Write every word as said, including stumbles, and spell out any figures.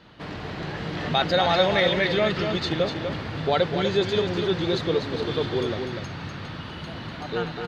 বাচ্চারা মাথায় কোনো হেলমেট ছিল না, টুপি ছিল। পরে পুলিশ এসেছিল, পুলিশও জিজ্ঞেস করলো, সব বললাম।